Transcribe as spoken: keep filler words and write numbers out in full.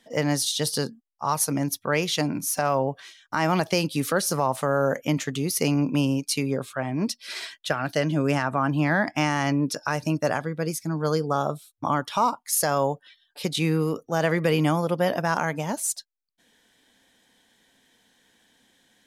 and it's just an awesome inspiration. So I want to thank you, first of all, for introducing me to your friend, Jonathan, who we have on here. And I think that everybody's going to really love our talk. So could you let everybody know a little bit about our guest?